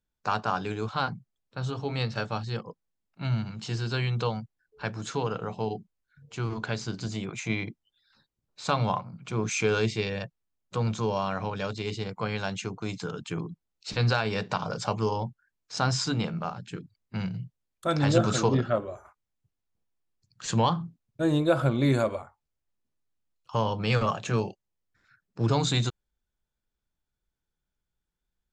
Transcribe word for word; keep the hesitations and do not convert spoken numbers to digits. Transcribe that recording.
打打流流汗，但是后面才发现，哦嗯，其实这运动还不错的，然后就开始自己有去上网就学了一些动作啊，然后了解一些关于篮球规则，就现在也打了差不多三四年吧，就嗯，那你应还是该很厉不错的。害吧？什么啊？那你应该很厉害吧？哦，没有啊，就普通水准。